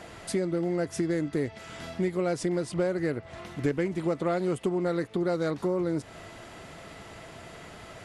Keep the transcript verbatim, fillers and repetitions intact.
siendo en un accidente. Nicolás Himmelsberger, de veinticuatro años, tuvo una lectura de alcohol en